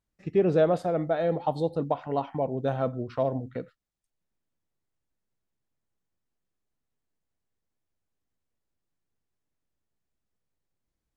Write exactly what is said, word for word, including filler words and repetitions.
كتير زي مثلا بقى إيه محافظات البحر الاحمر ودهب وشرم وكده.